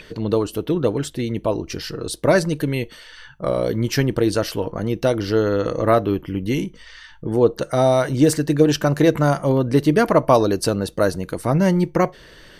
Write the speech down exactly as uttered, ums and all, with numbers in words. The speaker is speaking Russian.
этому удовольствию, ты удовольствия и не получишь. С праздниками э, ничего не произошло. Они также радуют людей. Вот. А если ты говоришь конкретно, для тебя пропала ли ценность праздников, она не пропала.